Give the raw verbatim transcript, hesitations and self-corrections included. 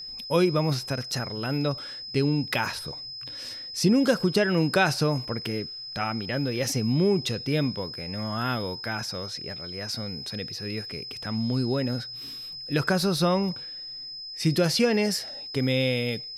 Hoy vamos a estar charlando de un caso. Si nunca escucharon un caso, porque estaba mirando y hace mucho tiempo que no hago casos y en realidad son, son episodios que, que están muy buenos. Los casos son situaciones que me